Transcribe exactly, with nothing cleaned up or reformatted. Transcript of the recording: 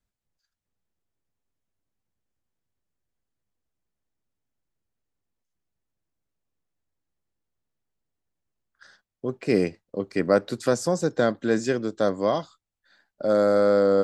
Ok, ok. Bah, de toute façon, c'était un plaisir de t'avoir.